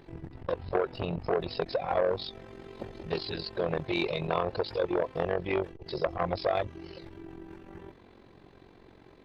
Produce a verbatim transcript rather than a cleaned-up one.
at fourteen forty-six hours. This is going to be a non-custodial interview, which is a homicide.